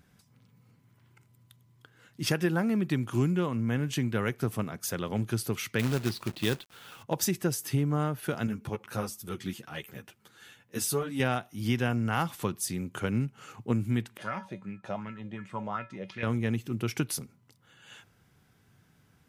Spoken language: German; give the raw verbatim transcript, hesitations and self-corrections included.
Ich hatte lange mit dem Gründer und Managing Director von Accelerum, Christoph Spengler, diskutiert, ob sich das Thema für einen Podcast wirklich eignet. Es soll ja jeder nachvollziehen können und mit Grafiken kann man in dem Format die Erklärung ja nicht unterstützen.